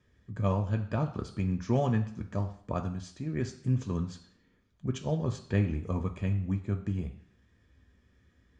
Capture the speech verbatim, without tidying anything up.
The girl had doubtless been drawn into the gulf by the mysterious influence which almost daily overcame weaker being.